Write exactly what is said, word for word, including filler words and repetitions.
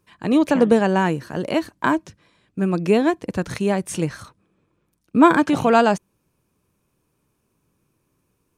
אני רוצה כן. לדבר עלייך, על איך את ממגרת את הדחייה אצלך. מה את יכולה לעשות?